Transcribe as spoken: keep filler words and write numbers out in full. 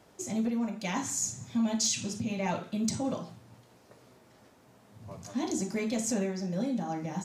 Does anybody want to guess how much was paid out in total? That is a great guess. So there was a million dollar guess.